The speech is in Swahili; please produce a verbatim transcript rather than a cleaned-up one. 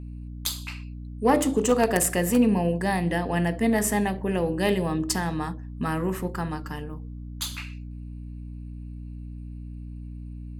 Watu kutoka kaskazini mwa Uganda wanapenda sana kula ugali wa mtama maarufu kama kalo.